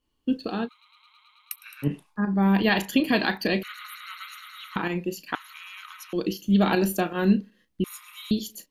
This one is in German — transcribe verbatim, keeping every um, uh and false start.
Ritual. Mhm. Aber ja, ich trinke halt aktuell eigentlich Kaffee. So, ich liebe alles daran, wie es riecht.